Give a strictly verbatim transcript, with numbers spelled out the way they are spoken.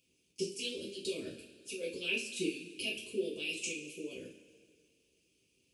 To feel in the dark through a glass tube kept cool by a stream of water.